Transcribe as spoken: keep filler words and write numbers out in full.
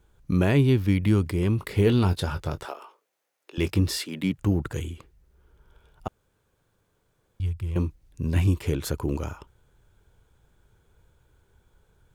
میں یہ video game کھیلنا چاہتا تھا لیکن سی ڈی ٹوٹ گئی۔ اب یہ گیم نہیں کھیل سکوں گا۔